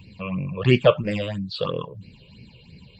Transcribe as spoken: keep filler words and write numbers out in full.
Mm, recap na yan. So,